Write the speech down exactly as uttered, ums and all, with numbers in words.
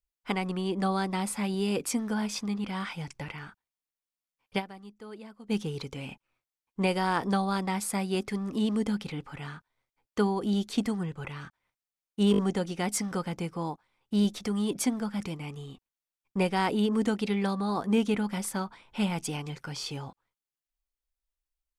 하나님이 너와 나 사이에 증거하시느니라 하였더라. 라반이 또 야곱에게 이르되 내가 너와 나 사이에 둔 이 무더기를 보라. 또 이 기둥을 보라. 이 무더기가 증거가 되고 이 기둥이 증거가 되나니 내가 이 무더기를 넘어 내게로 가서 해하지 않을 것이요